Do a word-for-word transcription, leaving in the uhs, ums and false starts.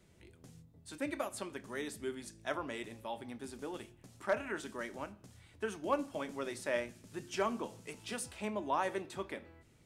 So think about some of the greatest movies ever made involving invisibility. Predator's a great one. There's one point where they say, the jungle, it just came alive and took him.